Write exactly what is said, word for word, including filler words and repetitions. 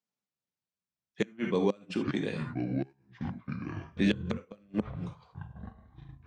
फिर भी भगवान चुप ही रहे।